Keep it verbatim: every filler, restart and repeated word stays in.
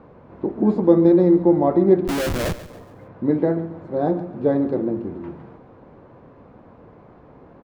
तो उस बंदे ने इनको मोटिवेट किया था मिलिटेंट रैंक ज्वाइन करने के लिए।